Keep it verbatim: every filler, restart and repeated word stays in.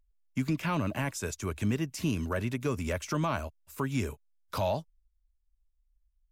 you can count on access to a committed team ready to go the extra mile for you. Call,